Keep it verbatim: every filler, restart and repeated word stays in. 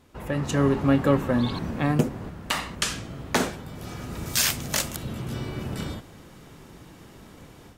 Venture with my girlfriend and